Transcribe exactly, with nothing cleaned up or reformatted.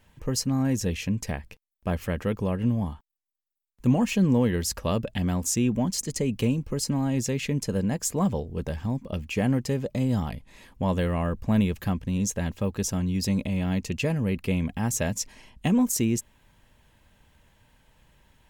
Personalization Tech by Frederic Lardinois. The Martian Lawyers Club M L C wants to take game personalization to the next level with the help of generative A I. While there are plenty of companies that focus on using A I to generate game assets, M L C's